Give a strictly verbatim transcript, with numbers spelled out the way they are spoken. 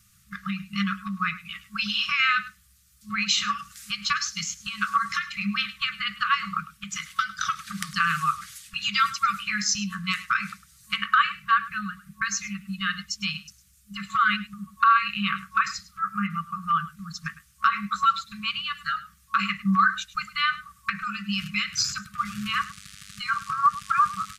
And oh, wait a minute. We have racial injustice in our country. We have that dialogue. It's an uncomfortable dialogue. But you don't throw kerosene on that fire. And I'm not going to let the President of the United States define who I am. I support my local law enforcement. I'm close to many of them. I have marched with them. I go to the events supporting them. There are problems.